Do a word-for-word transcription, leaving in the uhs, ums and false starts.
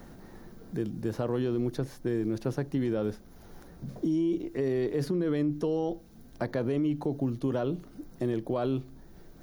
del desarrollo de muchas de nuestras actividades. Y eh, es un evento académico-cultural en el cual